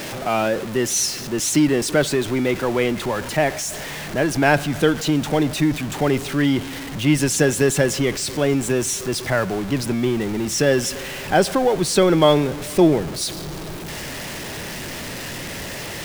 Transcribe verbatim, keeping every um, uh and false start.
uh, this, this seed, and especially as we make our way into our text. That is Matthew thirteen, twenty-two through twenty-three. Jesus says this as he explains this, this parable. He gives the meaning, and he says, "As for what was sown among thorns,